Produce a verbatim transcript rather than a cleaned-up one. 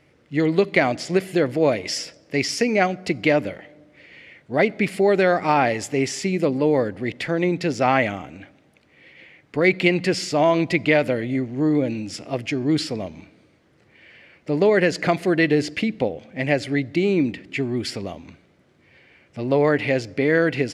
Your lookouts lift their voice. They sing out together. Right before their eyes, they see the Lord returning to Zion. Break into song together, you ruins of Jerusalem. The Lord has comforted his people and has redeemed Jerusalem. The Lord has bared his